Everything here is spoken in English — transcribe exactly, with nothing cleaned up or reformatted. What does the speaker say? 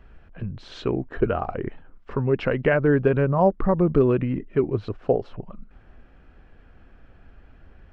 And so could I, from which I gathered that in all probability it was a false one.